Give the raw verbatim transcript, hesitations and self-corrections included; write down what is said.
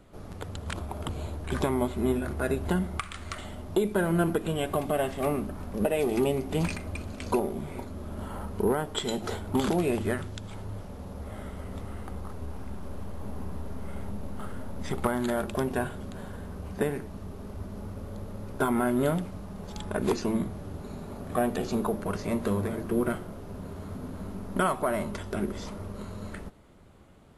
Quitamos mi lamparita. Y para una pequeña comparación brevemente con Ratchet Voyager, se pueden dar cuenta del tamaño, tal vez un cuarenta y cinco por ciento de altura, no, cuarenta tal vez.